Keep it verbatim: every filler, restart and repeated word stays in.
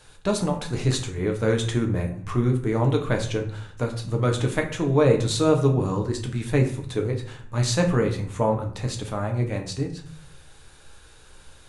Does not the history of those two men prove beyond a question that the most effectual way to serve the world is to be faithful to it by separating from and testifying against it?